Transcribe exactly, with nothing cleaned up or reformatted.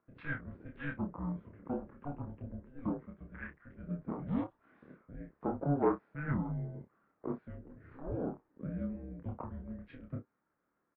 qui est, qui est donc euh, s'occupant plutôt de l'automobile, en fait, des véhicules, des intérieurs, et c'est encore assez, euh, assez au goût du jour, et euh, donc le métier de